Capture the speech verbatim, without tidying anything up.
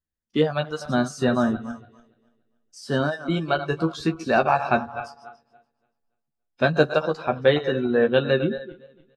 فيها مادة اسمها السيانايد. السيانايد دي مادة توكسيك لأبعد حد. فأنت بتاخد حباية الغلة دي